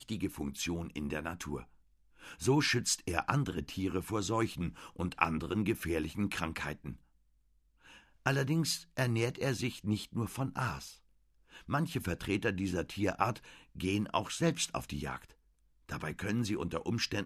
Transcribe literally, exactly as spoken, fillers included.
wichtige Funktion in der Natur. So schützt er andere Tiere vor Seuchen und anderen gefährlichen Krankheiten. Allerdings ernährt er sich nicht nur von Aas. Manche Vertreter dieser Tierart gehen auch selbst auf die Jagd. Dabei können sie unter Umständen